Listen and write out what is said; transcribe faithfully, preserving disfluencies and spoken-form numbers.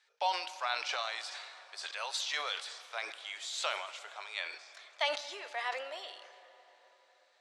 Bond franchise. Miss Adele Stewart, thank you so much for coming in. Thank you for having me.